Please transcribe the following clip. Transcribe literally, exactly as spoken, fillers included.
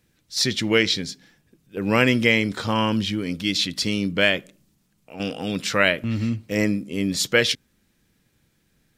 situations, the running game calms you and gets your team back on, on track. Mm-hmm. And, and especially